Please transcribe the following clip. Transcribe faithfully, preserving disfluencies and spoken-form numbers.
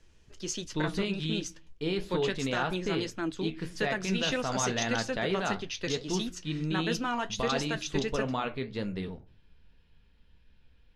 tisíc pracovních míst. Počet státních zaměstnanců se tak zvýšil z asi čtyři sta dvacet čtyři tisíc na bezmála čtyři sta čtyřicet